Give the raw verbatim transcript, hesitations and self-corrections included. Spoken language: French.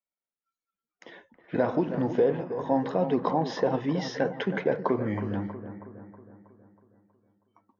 La route nouvelle rendra de grands services à toute la commune.